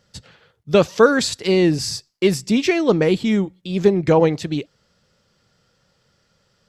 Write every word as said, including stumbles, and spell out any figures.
The first is, is D J LeMahieu even going to be